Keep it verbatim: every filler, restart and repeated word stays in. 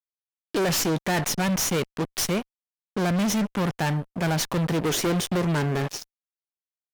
Les ciutats van ser, potser, la més important de les contribucions normandes.